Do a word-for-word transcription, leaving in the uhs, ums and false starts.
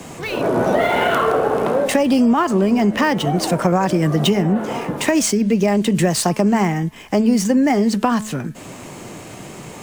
Trading modeling and pageants for karate in the gym, Tracy began to dress like a man and use the men's bathroom.